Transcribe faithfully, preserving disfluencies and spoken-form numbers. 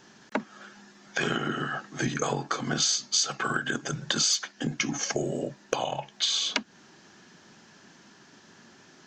There, the alchemist separated the disc into four parts.